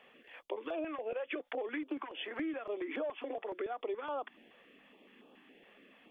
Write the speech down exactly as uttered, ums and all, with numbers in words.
protegen los derechos políticos, civiles, religiosos, la propiedad privada.